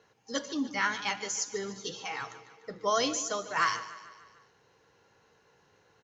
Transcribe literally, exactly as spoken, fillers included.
Looking down at the spoon he held, the boy saw that